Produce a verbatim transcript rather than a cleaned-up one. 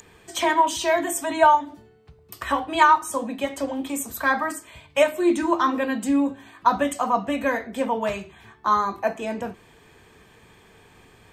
Channel, share this video, help me out so we get to one K subscribers. If we do, I'm gonna do a bit of a bigger giveaway um, at the end of